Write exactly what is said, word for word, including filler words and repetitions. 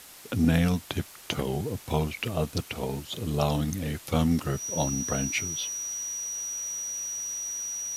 A nail-tipped toe opposed to other toes, allowing a firm grip on branches.